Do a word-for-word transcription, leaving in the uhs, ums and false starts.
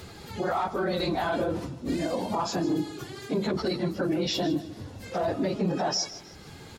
We're operating out of, you know, often incomplete information, but making the best